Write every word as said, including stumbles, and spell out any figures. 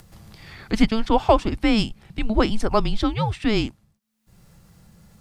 而且征收耗水费并不会影响到民生用水。